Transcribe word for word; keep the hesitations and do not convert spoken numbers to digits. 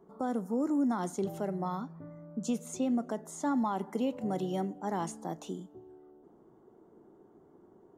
पर वो रूह नाजिल फरमा जिससे मुक़द्दसा मार्गरेट मरियम आरास्ता थी।